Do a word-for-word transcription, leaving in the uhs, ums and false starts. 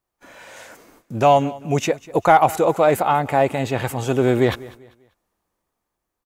Dan moet je elkaar af en toe ook wel even aankijken en zeggen van zullen we weer